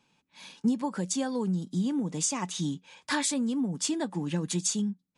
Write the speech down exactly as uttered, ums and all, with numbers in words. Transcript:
你不可揭露你姨母的下体，她是你母亲的骨肉之亲，